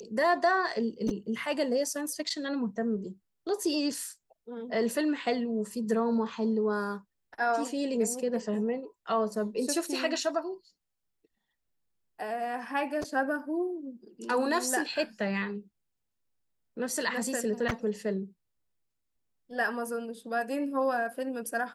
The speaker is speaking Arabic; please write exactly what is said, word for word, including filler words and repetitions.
ده ده ال- ال- الحاجة اللي هي ساينس فيكشن اللي أنا مهتم بيها. لطيف، مم. الفيلم حلو وفي دراما حلوة، في اه فيلينجز جميل كده، جدا. فاهماني؟ اه طب انت شفتي حاجة شفتي شبهه آه حاجة شبهه؟ أو نفس لا، الحتة يعني، نفس نفس الأحاسيس اللي طلعت من الحتة. الفيلم؟ لا ما اظنش. وبعدين هو فيلم بصراحة